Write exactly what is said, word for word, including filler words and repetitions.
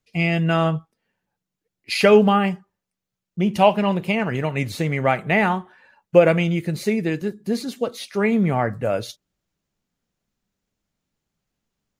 and uh, show my me talking on the camera. You don't need to see me right now, but I mean, you can see that th- this is what StreamYard does.